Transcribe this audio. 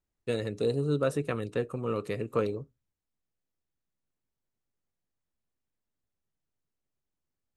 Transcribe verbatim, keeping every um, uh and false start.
Entonces eso es básicamente como lo que es el código.